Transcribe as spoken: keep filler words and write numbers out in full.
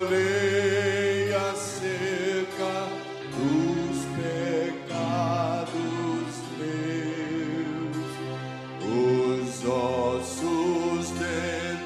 Lei acerca dos pecados meus, os ossos